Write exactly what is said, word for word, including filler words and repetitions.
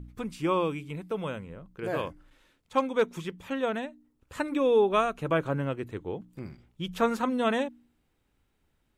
깊은 지역이긴 했던 모양이에요. 그래서 네. 천구백구십팔 년에 판교가 개발 가능하게 되고 음. 이천삼 년에